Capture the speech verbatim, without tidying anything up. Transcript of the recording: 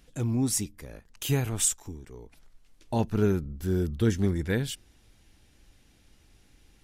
A música Chiaroscuro, ópera de dois mil e dez.